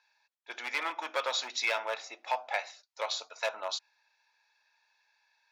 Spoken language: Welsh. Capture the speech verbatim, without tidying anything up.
Dydw i ddim yn gwybod os wyt ti am werthu popeth dros y bythefnos.